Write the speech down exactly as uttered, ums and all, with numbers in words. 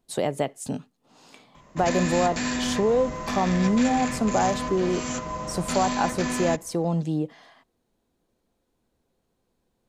zu ersetzen. Bei dem Wort Schuld kommen mir zum Beispiel sofort Assoziationen wie